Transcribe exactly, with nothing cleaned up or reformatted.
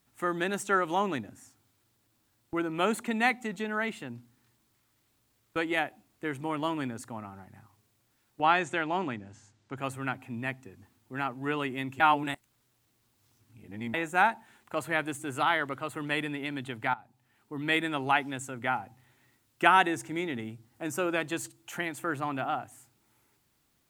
for Minister of Loneliness. We're the most connected generation, but yet there's more loneliness going on right now. Why is there loneliness? Because we're not connected. We're not really in community. Why is that? Because we have this desire, because we're made in the image of God. We're made in the likeness of God. God is community, and so that just transfers on to us.